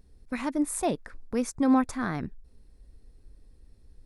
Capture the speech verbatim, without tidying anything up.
For heaven's sake, waste no more time.